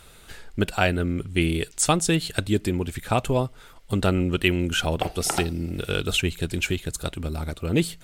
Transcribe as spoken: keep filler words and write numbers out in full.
mit einem W zwanzig, addiert den Modifikator und dann wird eben geschaut, ob das den, äh, das Schwierigkeit, den Schwierigkeitsgrad überlagert oder nicht.